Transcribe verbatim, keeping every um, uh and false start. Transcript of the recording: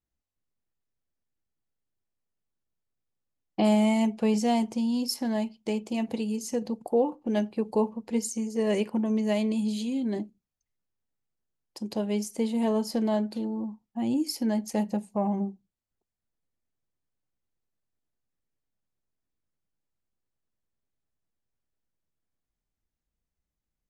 É, pois é, tem isso, né? Que daí tem a preguiça do corpo, né? Porque o corpo precisa economizar energia, né? Então talvez esteja relacionado a isso, né? De certa forma.